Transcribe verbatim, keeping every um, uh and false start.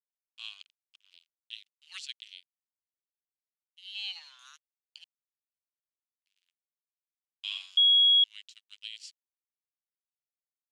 uh, a Forza game, or uh, going to release